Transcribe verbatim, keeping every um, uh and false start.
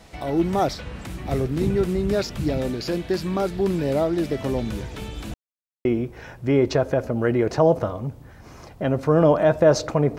aún más a los niños, niñas y adolescentes más vulnerables de Colombia. V H F F M radio telephone and a Furuno F S twenty-five